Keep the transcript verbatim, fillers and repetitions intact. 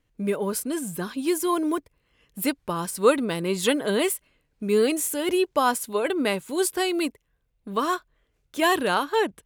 مےٚ اوس نہٕ زانٛہہ یہ زونمت ز پاس ورڈ منیجرن ٲسۍ میٲنۍ سٲری پاس وٲرڈ محفوظ تھٲومٕتۍ۔ واہ، کیا راحت!